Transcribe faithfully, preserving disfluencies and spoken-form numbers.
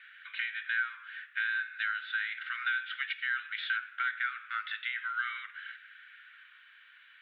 located now, and there's a, from that switchgear, it'll be sent back out onto Diva Road.